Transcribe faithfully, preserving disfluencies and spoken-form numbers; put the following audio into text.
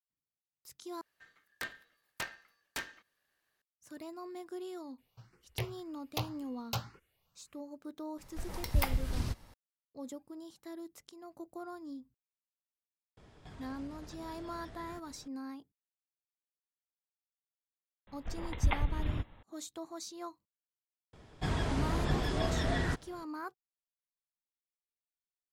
月はそれの巡りを七人の天女はしとうぶとをし続けているが、お辱に浸る月の心に何の慈愛も与えはしない。落ちに散らばる星と星よ、お前の星の月は待っ